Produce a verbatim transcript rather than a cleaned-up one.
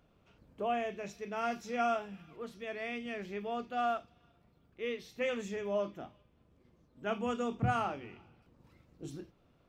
To je destinacija, usmjerenje života i stil života. Da budu pravi.